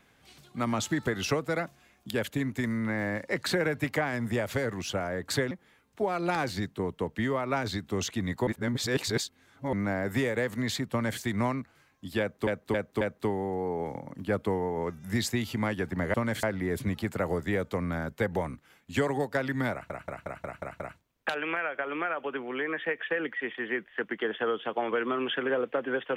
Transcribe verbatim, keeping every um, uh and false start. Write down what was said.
να μας πει περισσότερα για αυτήν την εξαιρετικά ενδιαφέρουσα εξέλιξη που αλλάζει το τοπίο, αλλάζει το σκηνικό. Εμείς έχεις την διερεύνηση των ευθυνών για το, για το, για το, για το δυστύχημα, για τη μεγάλη εθνική τραγωδία των Τεμπών. Γιώργο, καλημέρα. Καλημέρα, καλημέρα από τη Βουλή. Είναι σε εξέλιξη η συζήτηση επί καιρής ερώτησης ακόμα. Περιμένουμε σε λίγα λεπτά τη δεύτερη